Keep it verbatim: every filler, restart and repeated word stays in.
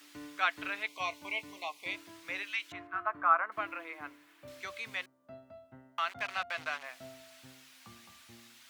ਘਟ ਰਹੇ ਕਾਰਪੋਰੇਟ ਮੁਨਾਫੇ ਮੇਰੇ ਲਈ ਚਿੰਤਾ ਦਾ ਕਾਰਨ ਬਣ ਰਹੇ ਹਨ, ਕਿਉਂਕਿ ਮੈਨੂੰ ਭੁਗਤਾਨ ਕਰਨਾ ਪੈਂਦਾ ਹੈ।